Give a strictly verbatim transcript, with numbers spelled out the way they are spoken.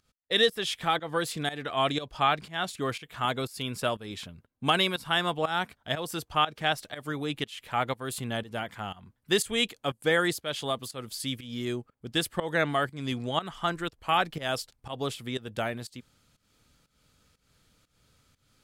It is the Chicagoverse United audio podcast, your Chicago scene salvation. My name is Jaime Black. I host this podcast every week at Chicagoverse United dot com. This week, a very special episode of C V U, with this program marking the one hundredth podcast published via the Dynasty